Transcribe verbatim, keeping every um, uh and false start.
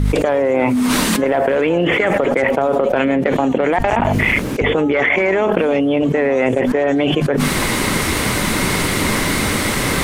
de, de la provincia porque ha estado totalmente controlada. Es un viajero proveniente de la Ciudad de México.